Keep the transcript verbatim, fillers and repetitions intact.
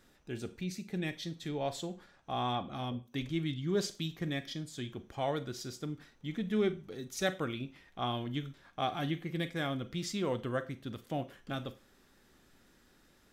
There's a P C connection too also. Um, um, they give you U S B connections so you could power the system. You could do it separately. Uh, you, uh, you could connect that on the P C or directly to the phone. Now the